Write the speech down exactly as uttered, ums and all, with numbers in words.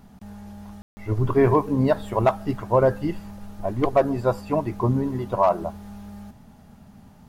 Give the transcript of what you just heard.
Je voudrais revenir sur l'article relatif à l'urbanisation des communes littorales.